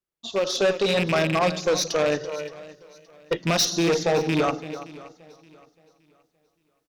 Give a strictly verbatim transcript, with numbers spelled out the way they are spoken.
were sweating and my mouth was dry. It must be a phobia.